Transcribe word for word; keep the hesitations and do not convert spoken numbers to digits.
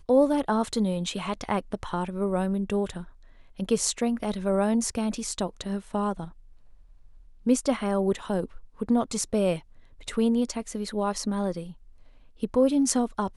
All that afternoon she had to act the part of a Roman daughter, and give strength out of her own scanty stock to her father. Mister Hale would hope, would not despair, between the attacks of his wife's malady. He buoyed himself up